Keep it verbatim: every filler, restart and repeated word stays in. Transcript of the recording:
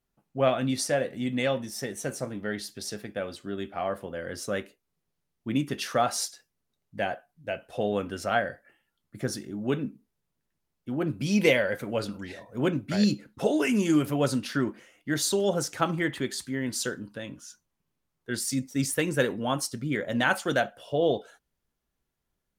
Well, and you said it, you nailed it, said something very specific that was really powerful there. It's like, we need to trust that, that pull and desire, because it wouldn't, it wouldn't be there if it wasn't real. It wouldn't be right. pulling you if it wasn't true. Your soul has come here to experience certain things. There's these things that it wants to be here. And that's where that pull,